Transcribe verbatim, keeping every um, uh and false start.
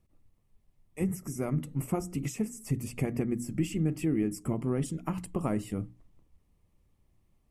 Insgesamt umfasst die Geschäftstätigkeit der Mitsubishi Materials Corporation acht Bereiche.